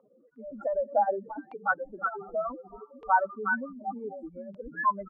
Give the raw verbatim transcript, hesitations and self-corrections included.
que se interessaram em participar dessa discussão, para que os municípios, né, principalmente